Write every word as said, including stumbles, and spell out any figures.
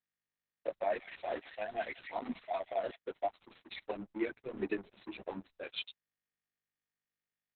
Der Bereich seiner Examensarbeit befasste sich fundiert mit den Versicherungstests.